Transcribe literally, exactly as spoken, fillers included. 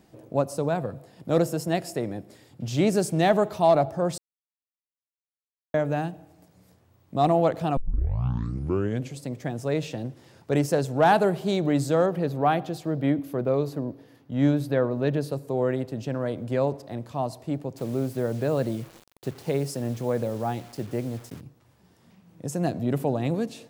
whatsoever. Notice this next statement. Jesus never called a person. Aware of that? I don't know what kind of very interesting translation, but he says, rather he reserved his righteous rebuke for those who use their religious authority to generate guilt and cause people to lose their ability to taste and enjoy their right to dignity. Isn't that beautiful language?